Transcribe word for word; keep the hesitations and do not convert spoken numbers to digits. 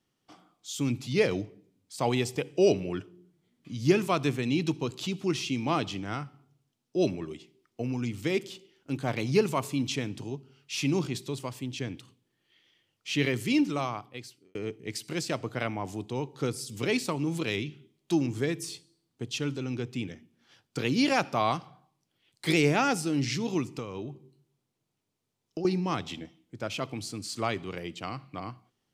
sunt eu sau este omul, el va deveni după chipul și imaginea omului. Omului vechi în care el va fi în centru și nu Hristos va fi în centru. Și revin la expresia pe care am avut-o, că vrei sau nu vrei, tu înveți pe cel de lângă tine. Trăirea ta creează în jurul tău o imagine. Uite, așa cum sunt slide-uri aici, da?